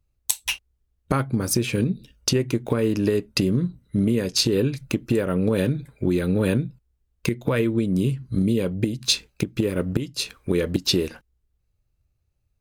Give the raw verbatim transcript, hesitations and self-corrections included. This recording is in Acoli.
Park-Massison tye ki kwayi lee tim mia acel ki pyerangwen wi angwen ki kwayi winyi mia abic ki pyerabic wi abicel.